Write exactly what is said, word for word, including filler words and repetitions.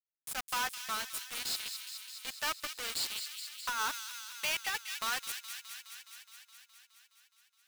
सपाट मांसपेशी, नितंब पेशी आ पेटक मांस